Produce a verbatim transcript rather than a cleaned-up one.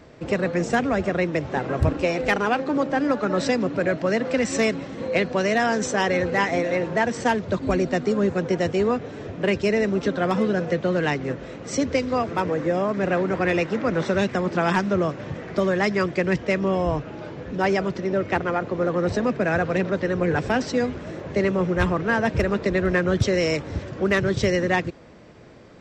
Hay que repensarlo, hay que reinventarlo, porque el carnaval como tal lo conocemos, pero el poder crecer, el poder avanzar, el, da, el, el dar saltos cualitativos y cuantitativos requiere de mucho trabajo durante todo el año. Sí tengo, vamos, yo me reúno con el equipo, nosotros estamos trabajándolo todo el año, aunque no estemos, no hayamos tenido el carnaval como lo conocemos, pero ahora, por ejemplo, tenemos la fashion, tenemos unas jornadas, queremos tener una noche de, una noche de drag